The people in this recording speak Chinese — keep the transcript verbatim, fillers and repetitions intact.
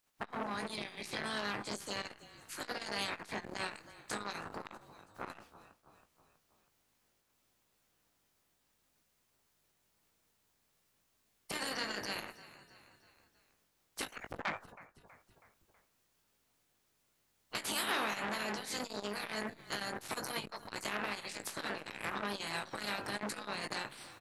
模拟人生啊这些策略的养成的都玩过。对对对对对，还挺好玩的。就是你一个人，呃，操作一个国家嘛，也是策略，然后也会要跟周围的